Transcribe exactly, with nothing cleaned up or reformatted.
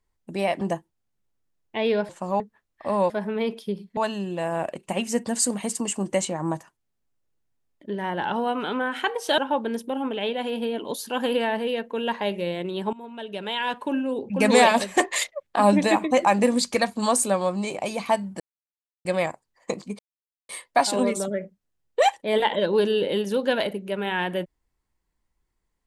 بيع ده. ايوه فهو اه فهماكي. هو ال- التعريف ذات نفسه بحسه مش منتشر عامة. لا لا، هو ما ما حدش راحوا بالنسبة لهم العيلة هي هي الأسرة، هي هي كل حاجة يعني، هم هم الجماعة، كله كله جماعة. واحد. عند- عندنا مشكلة في مصر لما بني أي حد جماعة. ما ينفعش اه نقول اسم. والله. إيه لا، والزوجة بقت الجماعة ده.